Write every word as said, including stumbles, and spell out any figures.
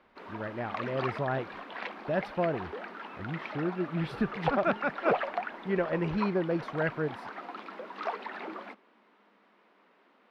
you right now. And Ed is like, that's funny. Are you sure that you're still John? You know, and he even makes reference